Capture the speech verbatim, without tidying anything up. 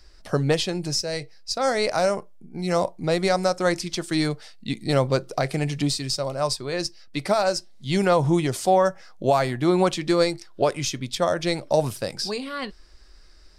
permission to say, sorry, I don't, you know, maybe I'm not the right teacher for you, you, you know, but I can introduce you to someone else who is, because you know who you're for, why you're doing what you're doing, what you should be charging, all the things. We had